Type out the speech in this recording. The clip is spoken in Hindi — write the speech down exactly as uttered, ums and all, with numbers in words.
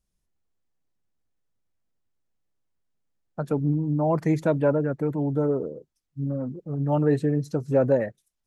अच्छा, नॉर्थ ईस्ट आप ज्यादा जाते हो तो उधर नॉन वेजिटेरियन स्टफ ज्यादा है।